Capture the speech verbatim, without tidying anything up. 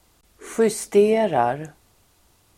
justerar